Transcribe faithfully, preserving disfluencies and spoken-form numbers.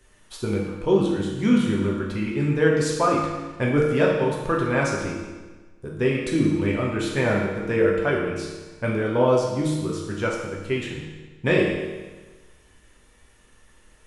Obstinate opposers use your liberty in their despite, and with the utmost pertinacity, that they too may understand that they are tyrants, and their laws useless for justification. Nay,